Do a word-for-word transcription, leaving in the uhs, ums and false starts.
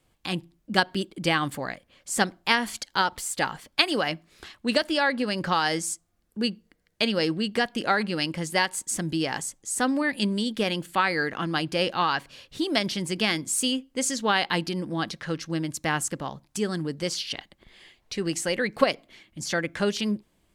and got beat down for it. Some effed up stuff. Anyway, we got the arguing cause. We Anyway, we got the arguing because that's some B S. Somewhere in me getting fired on my day off, he mentions again, see, this is why I didn't want to coach women's basketball, dealing with this shit. Two weeks later, he quit and started coaching